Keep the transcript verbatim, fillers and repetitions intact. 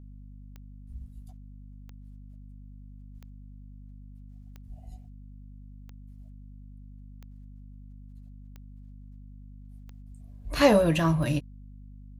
他也会有这样回应。